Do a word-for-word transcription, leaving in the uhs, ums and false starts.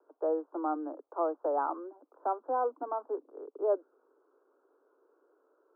som man tar sig an. Framförallt när man är